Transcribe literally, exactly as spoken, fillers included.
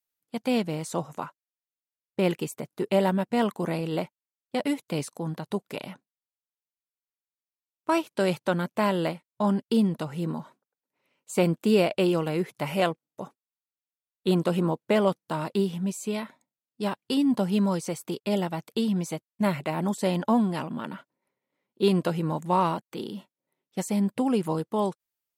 ja T V-sohva. Pelkistetty elämä pelkureille ja yhteiskunta tukee. Vaihtoehtona tälle on intohimo. Sen tie ei ole yhtä helppo. Intohimo pelottaa ihmisiä ja intohimoisesti elävät ihmiset nähdään usein ongelmana. Intohimo vaatii ja sen tuli voi polttaa.